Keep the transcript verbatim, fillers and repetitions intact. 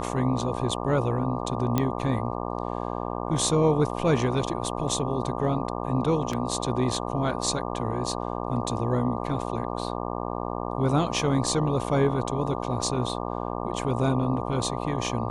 sufferings of his brethren to the new king, who saw with pleasure that it was possible to grant indulgence to these quiet sectaries and to the Roman Catholics, without showing similar favour to other classes which were then under persecution.